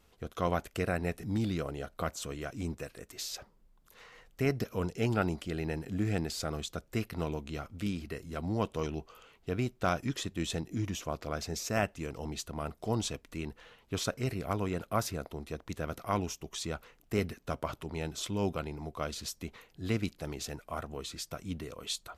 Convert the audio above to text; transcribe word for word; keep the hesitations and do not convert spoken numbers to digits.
jotka ovat keränneet miljoonia katsojia internetissä. T E D on englanninkielinen lyhenne sanoista teknologia, viihde ja muotoilu ja viittaa yksityisen yhdysvaltalaisen säätiön omistamaan konseptiin, jossa eri alojen asiantuntijat pitävät alustuksia T E D-tapahtumien sloganin mukaisesti levittämisen arvoisista ideoista.